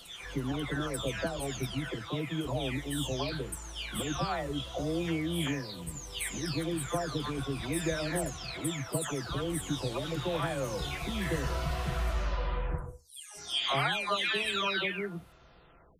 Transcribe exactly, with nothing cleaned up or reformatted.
to North America battle to keep the trophy at home in Columbus. They ties only win. Major League Soccer versus Liga M X. League Cup returns to Columbus, Ohio. Tuesday. All right,